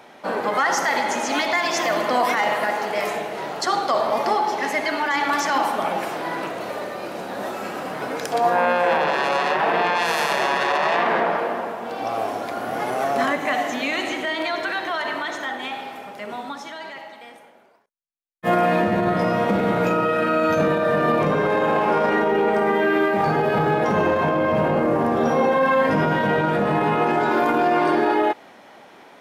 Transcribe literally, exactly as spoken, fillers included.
飛ばしたり縮めたりして音を変える楽器です。ちょっと音を聞かせてもらいましょう。なんか自由自在に音が変わりましたね。とても面白い楽器です。